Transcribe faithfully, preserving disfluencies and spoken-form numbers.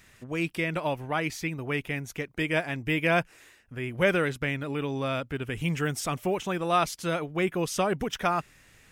Weekend of racing. The weekends get bigger and bigger. The weather has been a little uh, bit of a hindrance, unfortunately, the last uh, week or so. Butch Car